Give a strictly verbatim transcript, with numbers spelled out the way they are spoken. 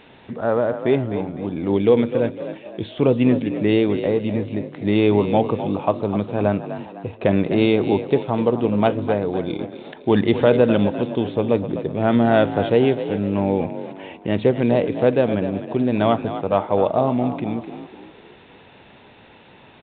يبقى بقى فاهم، واللي هو مثلا الصورة دي نزلت ليه والآية دي نزلت ليه والموقف اللي حصل مثلا كان ايه، وبتفهم برضو المغزى وال... والإفادة اللي المفروض توصل لك بتفهمها. فشايف انه يعني شايف انها إفادة من كل النواحي الصراحة. وآه ممكن